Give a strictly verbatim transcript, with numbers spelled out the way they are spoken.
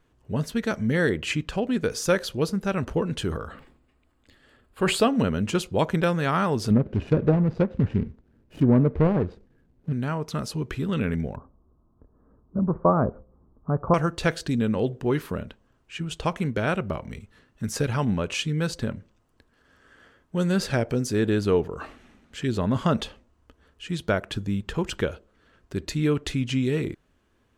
Once we got married, she told me that sex wasn't that important to her. For some women, just walking down the aisle is enough to shut down the sex machine. She won the prize, and now it's not so appealing anymore. Number five, I caught her texting an old boyfriend. She was talking bad about me and said how much she missed him. When this happens, it is over. She is on the hunt. She's back to the Totga, the T O T G A.